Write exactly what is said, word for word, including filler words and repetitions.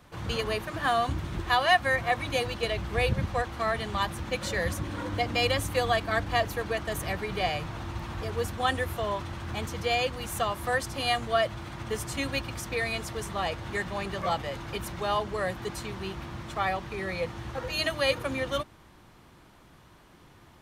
be away from home. However, every day we get a great report card and lots of pictures that made us feel like our pets were with us every day. It was wonderful, and today we saw firsthand what this two-week experience was like. You're going to love it. It's well worth the two-week trial period of being away from your little